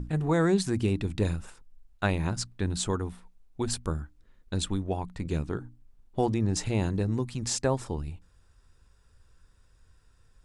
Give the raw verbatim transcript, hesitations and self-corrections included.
"And where is the gate of death?" I asked in a sort of whisper as we walked together, holding his hand and looking stealthily.